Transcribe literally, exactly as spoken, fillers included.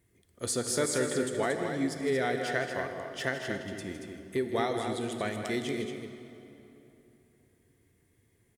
A successor to its widely used A I chatbot, ChatGPT, it wows users by engaging in